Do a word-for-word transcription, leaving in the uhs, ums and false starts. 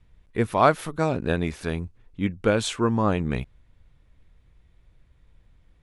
If I've forgotten anything, you'd best remind me.